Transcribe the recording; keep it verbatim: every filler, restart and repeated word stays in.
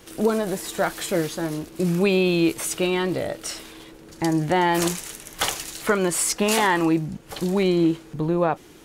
one of the structures, and we scanned it, and then from the scan we we blew up